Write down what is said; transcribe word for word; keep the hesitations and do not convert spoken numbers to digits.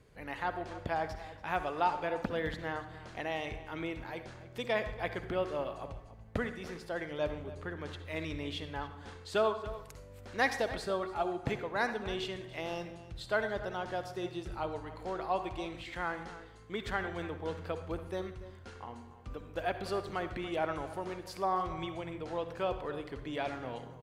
and I have open packs. I have a lot better players now, and I, I mean, I think I, I could build a, a pretty decent starting eleven with pretty much any nation now. So next episode, I will pick a random nation, and starting at the knockout stages, I will record all the games trying, me trying to win the World Cup with them. Um, the, the episodes might be, I don't know, four minutes long, me winning the World Cup, or they could be, I don't know,